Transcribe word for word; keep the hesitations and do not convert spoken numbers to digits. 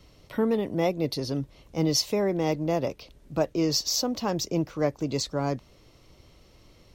permanent magnetism and is ferrimagnetic, but is sometimes incorrectly described